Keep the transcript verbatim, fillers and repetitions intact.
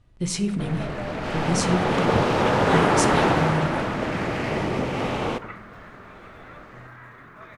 This evening, for this evening, I expect more.